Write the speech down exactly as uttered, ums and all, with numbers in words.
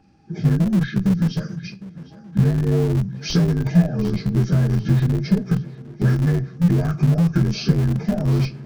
Clearly should be presenters. No more selling cars without additional token. Right now, black market is selling cars